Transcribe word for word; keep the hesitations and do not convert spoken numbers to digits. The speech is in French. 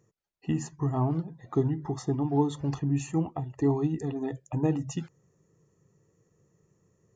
Heath Brown est connu pour ses nombreuses contributions à la théorie analytique.